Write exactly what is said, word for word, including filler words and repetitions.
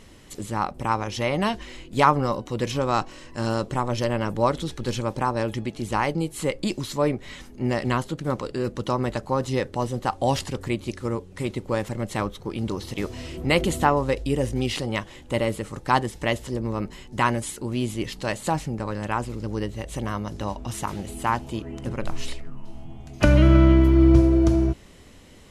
za prava žena, javno podržava prava žena na abortus, podržava prava el ge be te zajednice i u svojim nastupima po tome takođe poznata oštro kritikuje farmaceutsku industriju. Neke stavove i razmišljanja Tereze Forcades predstavljamo vam danas u Viziji, što je sasvim dovoljan razlog da budete sa nama do osamnaest sati. Dobrodošli.